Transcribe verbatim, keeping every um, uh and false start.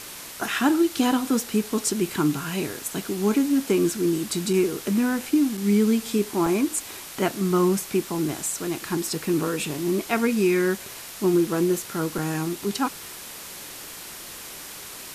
how do we get all those people to become buyers? Like, what are the things we need to do? And there are a few really key points that most people miss when it comes to conversion. And every year when we run this program, we talk